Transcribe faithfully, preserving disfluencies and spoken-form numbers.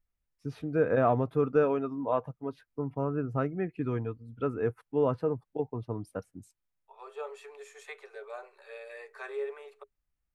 Siz şimdi e, amatörde oynadım, A takıma çıktım falan dediniz. Hangi mevkide oynuyordunuz? Biraz e, futbol açalım, futbol konuşalım isterseniz. Hocam şimdi şu şekilde ben e, kariyerime ilk